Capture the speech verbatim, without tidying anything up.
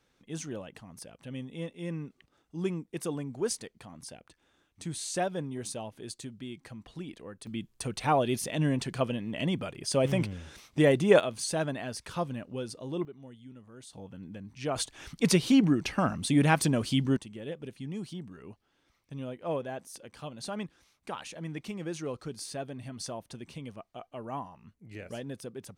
Israelite concept. I mean, in, in ling- it's a linguistic concept. To seven yourself is to be complete or to be totality. It's to enter into covenant in anybody. So I think mm. the idea of seven as covenant was a little bit more universal than than just, it's a Hebrew term. So you'd have to know Hebrew to get it. But if you knew Hebrew, then you're like, oh, that's a covenant. So I mean, gosh, I mean, the king of Israel could seven himself to the king of uh, Aram, yes. right? And it's a it's a